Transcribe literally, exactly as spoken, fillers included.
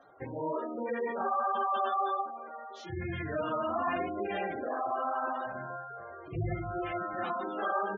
我知道是热爱点燃，天天向上。